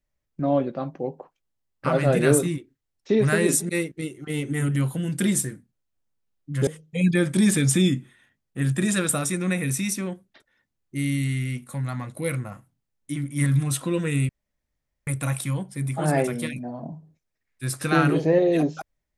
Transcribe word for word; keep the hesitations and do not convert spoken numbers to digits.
No, yo tampoco. Ah, Gracias a mentira, Dios. sí. Sí, Una sí, vez sí. me, me, me, me dolió como un tríceps. Yo, el tríceps, sí. El tríceps estaba haciendo un ejercicio y con la mancuerna. Y, y el músculo me, me traqueó. Sentí como si me Ay, traqueara. no. Entonces, Sí, claro, ese es.